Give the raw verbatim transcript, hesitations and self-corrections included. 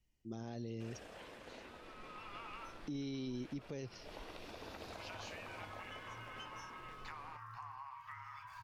Vale. Y, y pues